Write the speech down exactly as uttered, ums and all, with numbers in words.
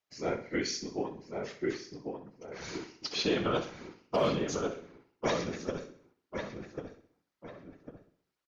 Seit Küstenhund, seit Küstenhund, seit Küstenhund. Schäme, Schäme,